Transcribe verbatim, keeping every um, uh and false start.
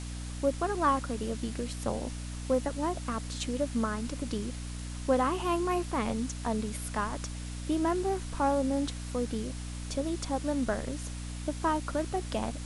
With what alacrity of eager soul, with what aptitude of mind to the deed, would I hang my friend, Undy Scott, be member of Parliament for the Tillytudlem burghs, if I could but get